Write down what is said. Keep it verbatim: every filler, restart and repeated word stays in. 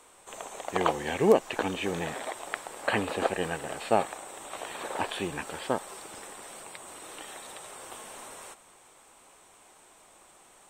ようやるわって感じよね。蚊に刺されながらさ、暑い中さ。